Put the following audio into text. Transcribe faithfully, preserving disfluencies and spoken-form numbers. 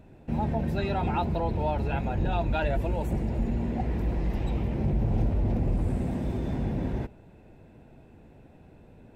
فوق زايره مع الطروطوار زعما لا مقاريه في الوسط.